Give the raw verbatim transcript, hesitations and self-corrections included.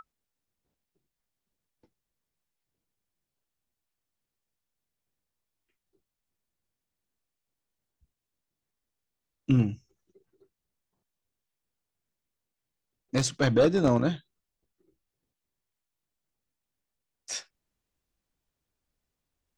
Hum. É Superbad não, né?